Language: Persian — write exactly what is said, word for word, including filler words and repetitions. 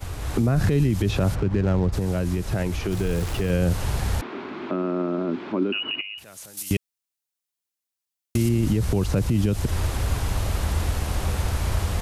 من خیلی به شخص دلم واسه این قضیه تنگ شده که حالا که اصلا دیگه یه فرصتی ایجاد